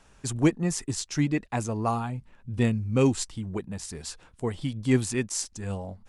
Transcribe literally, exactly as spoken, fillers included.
His witness is treated as a lie, then most he witnesses, for he gives it still.